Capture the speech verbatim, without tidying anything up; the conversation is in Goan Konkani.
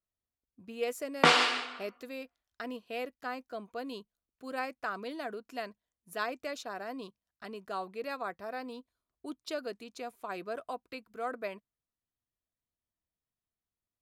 बीएसएनएल, हॅथवे आनी हेर कांय कंपनी पुराय तामीळनाडूंतल्या जायत्या शारांनी आनी गांवगिऱ्या वाठारांनी उच्च गतीचें फायबर ऑप्टीक ब्रॉडबँड